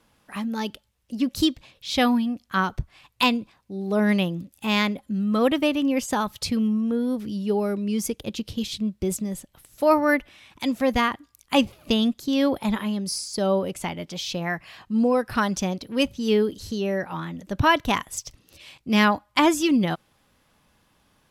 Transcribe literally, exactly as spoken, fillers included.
I'm like, you keep showing up and learning and motivating yourself to move your music education business forward. And for that, I thank you, and I am so excited to share more content with you here on the podcast. Now, as you know,